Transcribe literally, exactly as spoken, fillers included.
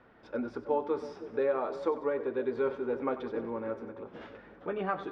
And the supporters, they are so great that they deserve it as much as everyone else in the club. When you have